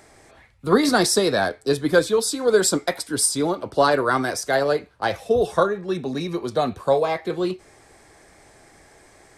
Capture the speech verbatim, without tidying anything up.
The reason I say that is because you'll see where there's some extra sealant applied around that skylight. I wholeheartedly believe it was done proactively.